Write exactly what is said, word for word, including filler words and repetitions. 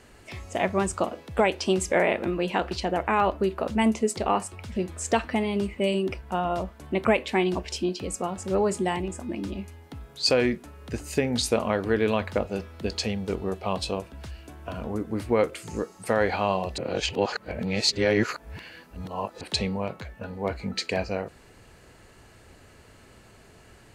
So everyone's got great team spirit and we help each other out. We've got mentors to ask if we're stuck on anything, uh, and a great training opportunity as well. So we're always learning something new. So the things that I really like about the, the team that we're a part of, uh, we, we've worked very hard at and a lot of teamwork and working together.